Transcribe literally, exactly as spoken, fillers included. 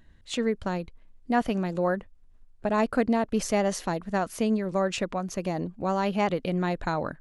She replied, "Nothing, my lord. But I could not be satisfied without seeing your lordship once again, while I had it in my power."